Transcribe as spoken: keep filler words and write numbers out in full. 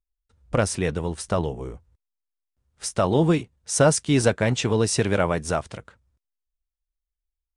Проследовал в столовую. В столовой Саския заканчивала сервировать завтрак.